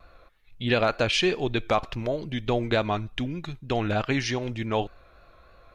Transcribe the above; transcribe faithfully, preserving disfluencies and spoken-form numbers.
Il est rattaché au département du Donga Mantung dans la région du Nord.